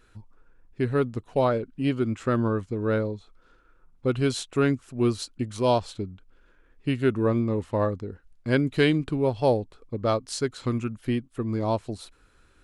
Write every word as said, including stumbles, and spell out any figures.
He heard the quiet, even tremor of the rails, but his strength was exhausted. He could run no farther, and came to a halt about six hundred feet from the awful